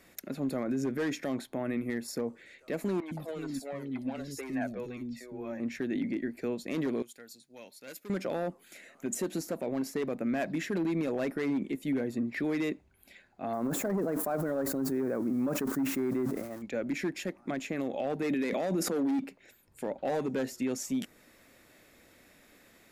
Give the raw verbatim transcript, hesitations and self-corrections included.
That's what I'm talking about. This is a very strong spawn in here, so definitely when you call in the swarm, you want to stay in that building to uh, ensure that you get your kills and your low stars as well. So that's pretty much all the tips and stuff I want to say about the map. Be sure to leave me a like rating if you guys enjoyed it. Um, let's try to hit like five hundred likes on this video. That would be much appreciated. And uh, be sure to check my channel all day today, all this whole week, for all the best D L C.